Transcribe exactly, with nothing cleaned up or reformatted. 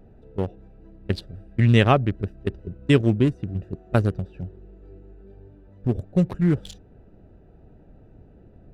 Bon, elles sont vulnérables et peuvent être dérobées si vous ne faites pas attention. Pour conclure